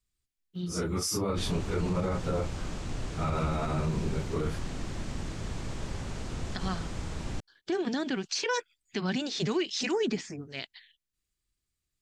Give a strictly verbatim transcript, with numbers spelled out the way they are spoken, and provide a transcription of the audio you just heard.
Zagłosowaliśmy prenumerata,あー、これ、ああ。でもなんだろう、千葉って割に広い、広いですよね。